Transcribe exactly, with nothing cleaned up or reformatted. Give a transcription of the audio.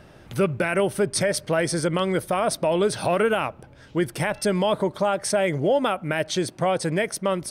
The battle for test places among the fast bowlers hotted up, with captain Michael Clarke saying warm-up matches prior to next month's